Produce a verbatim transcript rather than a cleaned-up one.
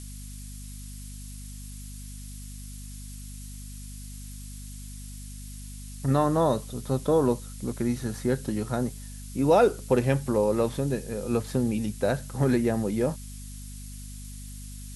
No, no, to- to- todo lo, lo que dices es cierto, Johanny. Igual, por ejemplo, la opción de, eh, la opción militar, como le llamo yo.